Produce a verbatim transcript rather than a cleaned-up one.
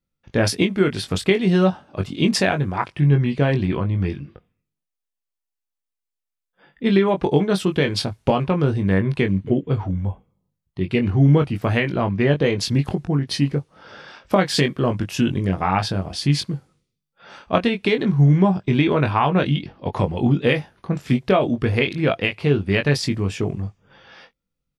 deres indbyrdes forskelligheder og de interne magtdynamikker eleverne imellem. Elever på ungdomsuddannelser bonder med hinanden gennem brug af humor. Det er gennem humor, de forhandler om hverdagens mikropolitikker, for eksempel om betydningen af race og racisme. Og det er gennem humor, eleverne havner i og kommer ud af konflikter og ubehagelige og akavede hverdagssituationer.